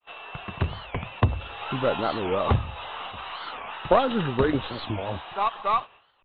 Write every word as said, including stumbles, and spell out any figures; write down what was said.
You better not move up. Why is this ring so small? Stop, stop.